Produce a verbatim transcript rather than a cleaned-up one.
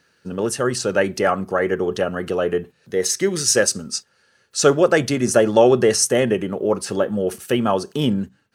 in the military, so they downgraded or downregulated their skills assessments. So what they did is they lowered their standard in order to let more females in